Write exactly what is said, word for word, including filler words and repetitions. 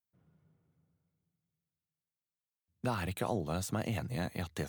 Det er ikke alle som er enige i at det